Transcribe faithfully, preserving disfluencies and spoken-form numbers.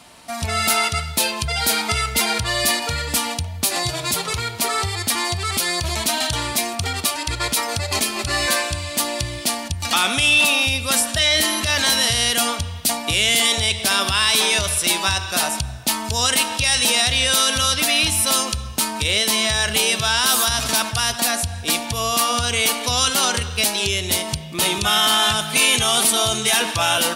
Amigos del ganadero, tiene caballos y vacas, porque a diario lo diviso, que de arriba baja pacas, y por el color que tiene me imagino son de alfalfa.